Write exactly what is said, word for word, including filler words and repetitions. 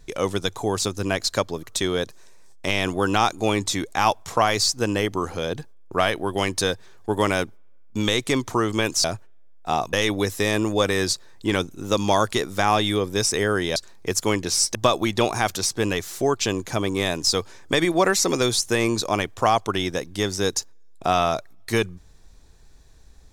over the course of the next couple of to it, and we're not going to outprice the neighborhood, right? We're going to we're going to make improvements uh, they within what is, you know, the market value of this area. It's going to, st- but we don't have to spend a fortune coming in. So maybe what are some of those things on a property that gives it uh, good?